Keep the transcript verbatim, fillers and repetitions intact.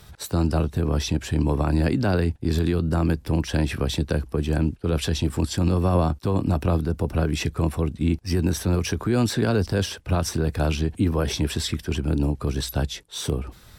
standardy właśnie przejmowania i dalej, jeżeli oddamy tą część właśnie, tak jak powiedziałem, która wcześniej funkcjonowała, to naprawdę poprawi się komfort i z jednej strony oczekujących, ale też pracy lekarzy i właśnie wszystkich, którzy będą korzystać z S O R.